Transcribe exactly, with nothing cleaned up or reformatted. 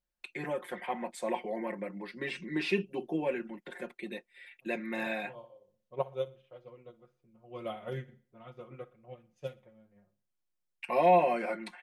ايه رايك في محمد صلاح وعمر مرموش؟ مش مش ادوا قوه للمنتخب كده لما. بصراحة صلاح ده مش عايز اقول لك بس ان هو لعيب، ده انا عايز اقول لك ان هو انسان كمان يعني. اه يعني